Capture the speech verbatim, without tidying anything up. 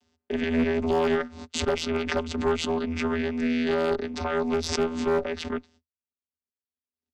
lawyer, especially when it comes to personal injury and the uh, entire list of uh, expert